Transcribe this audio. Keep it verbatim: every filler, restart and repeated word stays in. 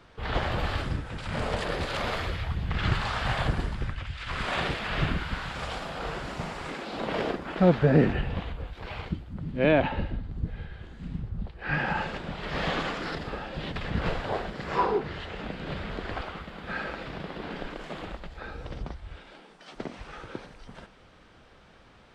Not bad. Yeah.